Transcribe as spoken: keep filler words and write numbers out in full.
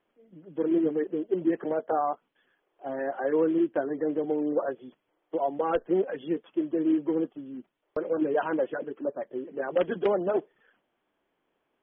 birnin Yamai din inda ya kamata a yi wani taron gangamin wa'azi. To amma tun a jiya cikin dare gwamnati wannan ya hana shi a ɗauki matakai. Amma duk da wannan